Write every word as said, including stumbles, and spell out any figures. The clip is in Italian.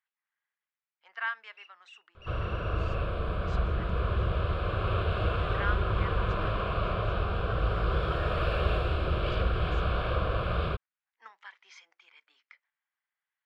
Entrambi avevano subito entrambi erano stati non farti sentire Dick.